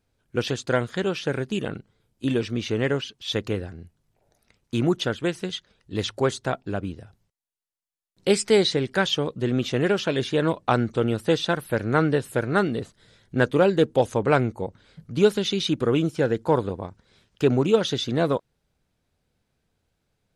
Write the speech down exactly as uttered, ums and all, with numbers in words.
Los extranjeros se retiran y los misioneros se quedan, y muchas veces les cuesta la vida. Este es el caso del misionero salesiano Antonio César Fernández Fernández, natural de Pozoblanco, diócesis y provincia de Córdoba, que murió asesinado